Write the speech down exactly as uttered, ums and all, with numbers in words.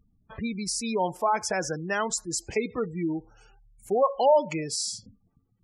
P B C on Fox has announced this pay-per-view for August